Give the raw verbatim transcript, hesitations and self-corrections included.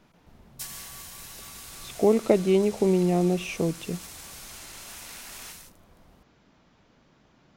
сколько денег у меня на счете